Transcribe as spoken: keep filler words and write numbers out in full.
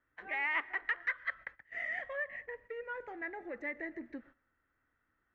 แกโอ๊ยแฮปปี้มากตอนนั้นน่ะหัวใจเต้นตึก